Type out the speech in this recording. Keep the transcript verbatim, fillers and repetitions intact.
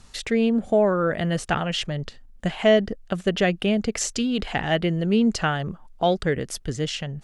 extreme horror and astonishment, the head of the gigantic steed had, in the meantime, altered its position.